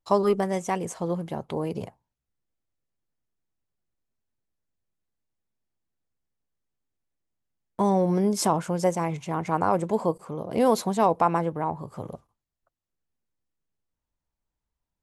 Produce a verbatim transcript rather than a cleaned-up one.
操作一般在家里操作会比较多一点。嗯，我们小时候在家里是这样，长大我就不喝可乐了，因为我从小我爸妈就不让我喝可乐。